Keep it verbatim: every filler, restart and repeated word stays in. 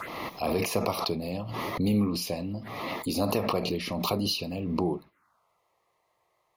Avec sa partenaire, Mimlu Sen, ils interprètent les chants traditionnels baul.